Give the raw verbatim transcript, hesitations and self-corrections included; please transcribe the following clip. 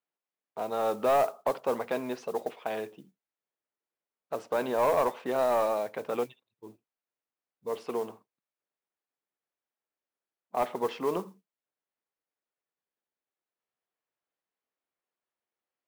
انا ده اكتر مكان نفسي اروحه في حياتي. اسبانيا، اه اروح فيها كاتالونيا على طول. برشلونة. عارفة برشلونة؟